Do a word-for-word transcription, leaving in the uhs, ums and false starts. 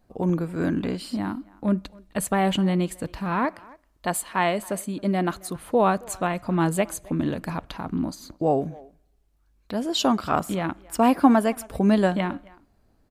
ungewöhnlich. Ja, und es war ja schon der nächste Tag. Das heißt, dass sie in der Nacht zuvor zwei Komma sechs Promille gehabt haben muss. Wow, das ist schon krass. Ja. zwei Komma sechs Promille? Ja.